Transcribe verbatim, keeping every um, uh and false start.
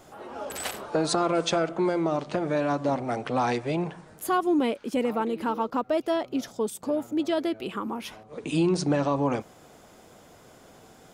Ես առաջարկում եմ արդեն վերադառնանք լայվին։ Ցավում է Երևանի քաղաքապետը իր խոսքով միջադեպի համար։ Ինձ մեղավոր եմ։